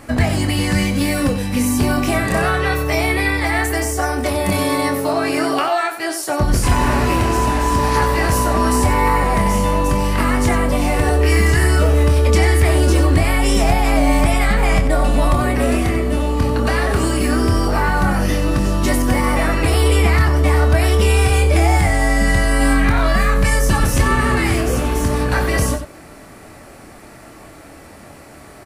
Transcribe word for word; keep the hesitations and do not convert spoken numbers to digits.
Baby with you, cause you can't love nothing unless there's something in it for you. Oh, I feel so sorry, I feel so sad. I tried to help you, it just made you mad, yeah. And I had no warning about who you are. Just glad I made it out without breaking down. Oh, I feel so sorry, I feel so